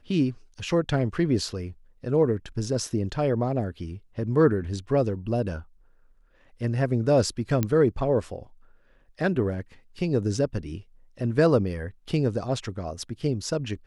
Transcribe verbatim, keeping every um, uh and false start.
He, a short time previously, in order to possess the entire monarchy, had murdered his brother Bleda, and having thus become very powerful, Andorek, king of the Zepidi, and Velimir, king of the Ostrogoths, became subject